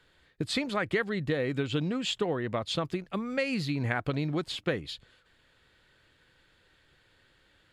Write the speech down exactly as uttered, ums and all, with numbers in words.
It seems like every day there's a new story about something amazing happening with space.